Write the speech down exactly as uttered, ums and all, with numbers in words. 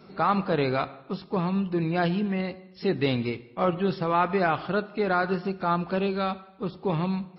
काम करेगा उसको हम दुनिया ही में से देंगे, और जो सवाब आखिरत के इरादे से काम करेगा उसको हम